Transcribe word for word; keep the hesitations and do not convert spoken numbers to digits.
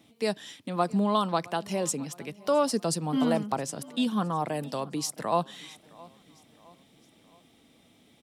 niin vaikka mulla on vaikka täältä Helsingistäkin tosi tosi monta mm. lempparisaista ihanaa rentoa bistroa,